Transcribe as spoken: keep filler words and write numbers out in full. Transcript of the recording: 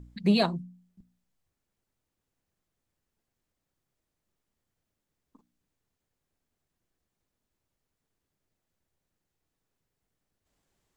दिया।